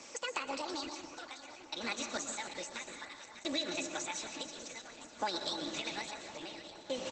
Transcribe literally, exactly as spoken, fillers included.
Stampado de alimentos. É uma disposição do Estado para distribuir uma resposta suficiente, com empenho e relevância do meio.